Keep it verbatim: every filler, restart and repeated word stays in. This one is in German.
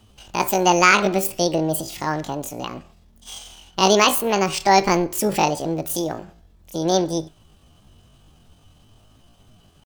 dass du in der Lage bist, regelmäßig Frauen kennenzulernen. Ja, die meisten Männer stolpern zufällig in Beziehungen. Sie nehmen die